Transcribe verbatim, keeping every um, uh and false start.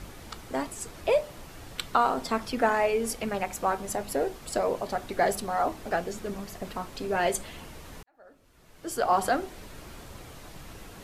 that's it. I'll talk to you guys in my next Vlogmas episode, so I'll talk to you guys tomorrow. Oh god, this is the most I've talked to you guys ever. This is awesome.